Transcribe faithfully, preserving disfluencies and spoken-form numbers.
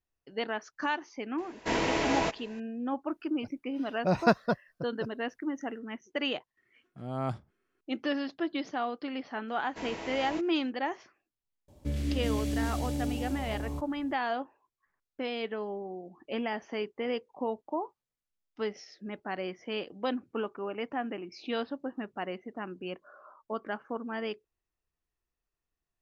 de rascarse, ¿no? Entonces, como que no, porque me dicen que si me rasco, donde me rasque me sale una estría. Ah. Entonces, pues yo estaba utilizando aceite de almendras que otra, otra amiga me había recomendado, pero el aceite de coco, pues me parece, bueno, por lo que huele tan delicioso, pues me parece también otra forma de